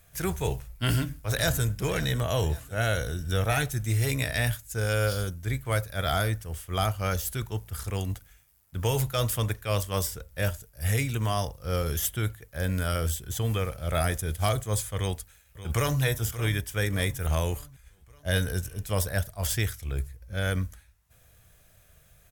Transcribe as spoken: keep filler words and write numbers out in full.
troep op. Mm-hmm. Was echt een doorn in mijn oog. Uh, de ruiten die hingen echt uh, driekwart eruit of lagen een stuk op de grond. De bovenkant van de kast was echt helemaal uh, stuk en uh, zonder ruiten. Het hout was verrot. De brandnetels groeiden twee meter hoog. En het, het was echt afzichtelijk. Um,